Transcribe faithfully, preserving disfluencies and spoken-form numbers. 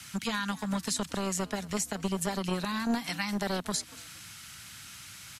Un piano con molte sorprese per destabilizzare l'Iran e rendere possibile